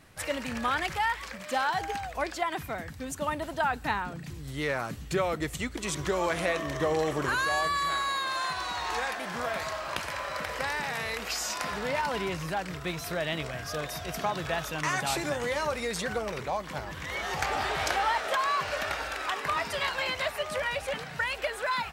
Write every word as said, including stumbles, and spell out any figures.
It's gonna be Monica, Doug, or Jennifer. Who's going to the dog pound? Yeah, Doug, if you could just go ahead and go over to the dog pound. That'd be great. Thanks. The reality is, is I'm the biggest threat anyway, so it's it's probably best that I'm in the Actually, dog pound. Actually, the reality is you're going to the dog pound. You know what, Doug? Unfortunately, in this situation, Frank is right.